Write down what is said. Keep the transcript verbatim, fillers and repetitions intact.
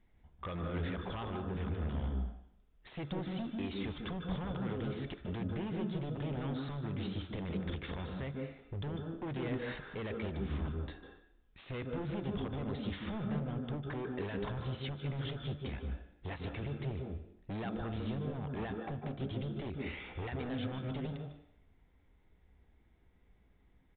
comme le faire croire le gouvernement. C'est aussi et surtout prendre le risque de déséquilibrer l'ensemble du système électrique français, dont E D F est la clé de voûte. C'est poser des problèmes aussi fondamentaux que la transition énergétique, la sécurité, l'approvisionnement, la compétitivité, l'aménagement du territoire.